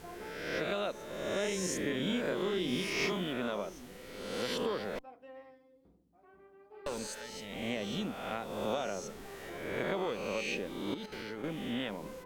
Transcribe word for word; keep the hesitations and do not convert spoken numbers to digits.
И никто не виноват. Что же? Он не один, а два раза. Каково это вообще? Быть живым мемом.